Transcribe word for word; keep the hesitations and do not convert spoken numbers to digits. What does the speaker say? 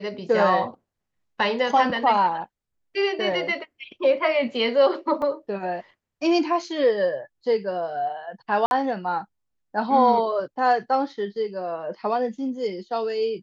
得比较反映的他的那个，对对对对对对，他的节奏。对，因为他是这个台湾人嘛，然后他当时这个台湾的经济稍微